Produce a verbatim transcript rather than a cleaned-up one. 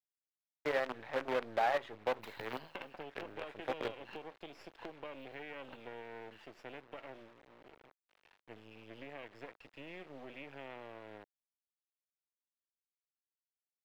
يعني الحلوة اللي عاشت برضه فاهمني انت بتروح بقى كده، انت رحت للسيت كوم بقى اللي هي المسلسلات بقى اللي ليها اجزاء كتير وليها